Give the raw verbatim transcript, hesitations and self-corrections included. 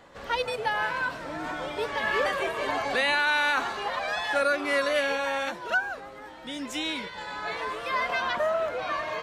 Hai Dita. Dita. Lea. Sarangnya Lea. Minji.